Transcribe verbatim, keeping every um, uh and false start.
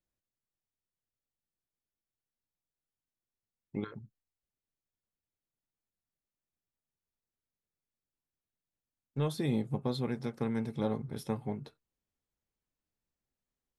لا. No, sí, papás ahorita actualmente, claro, están juntos.